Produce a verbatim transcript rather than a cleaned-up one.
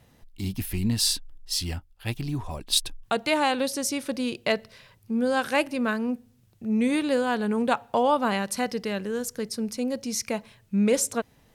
ikke findes, siger Rikke Liv Holst. Og det har jeg lyst til at sige, fordi at vi møder rigtig mange nye ledere, eller nogen, der overvejer at tage det der lederskridt, som tænker, at de skal mestre.